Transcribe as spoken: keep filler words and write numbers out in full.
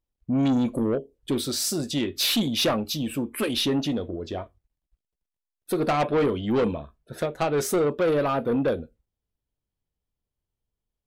米国就是世界气象技术最先进的国家，这个大家不会有疑问嘛？它的设备啦等等。